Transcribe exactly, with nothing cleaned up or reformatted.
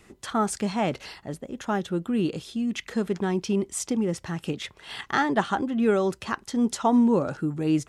task ahead as they try to agree a huge COVID nineteen stimulus package. And one hundred-year-old Captain Tom Moore, who raised